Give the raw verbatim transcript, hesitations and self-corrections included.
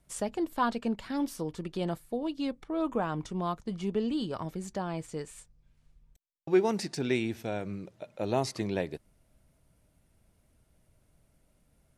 Second Vatican Council to begin a four-year program to mark the jubilee of his diocese. We wanted to leave um, a lasting legacy.